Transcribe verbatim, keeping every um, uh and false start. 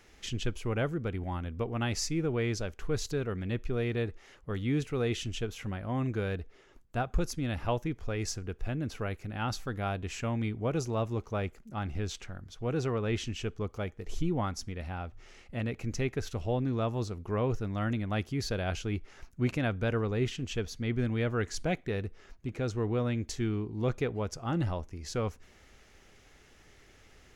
relationships are what everybody wanted, but when I see the ways I've twisted or manipulated or used relationships for my own good, that puts me in a healthy place of dependence where I can ask for God to show me, what does love look like on His terms? What does a relationship look like that He wants me to have? And it can take us to whole new levels of growth and learning. And like you said, Ashley, we can have better relationships maybe than we ever expected because we're willing to look at what's unhealthy. So if